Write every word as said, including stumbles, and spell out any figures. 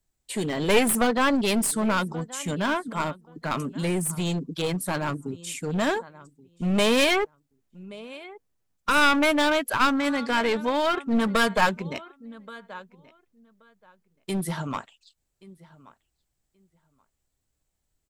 Tuna, les vagan gen sona gutxuna, gam les vin gen sana gutxuna, mer ամենամեծ ամենակարևոր նպատակն է ինձ համար։